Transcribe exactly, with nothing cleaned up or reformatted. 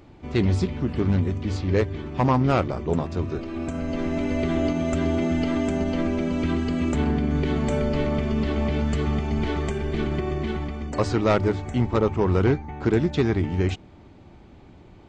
Temizlik kültürünün etkisiyle hamamlarla donatıldı. Asırlardır imparatorları, kraliçeleri iyileştirdi.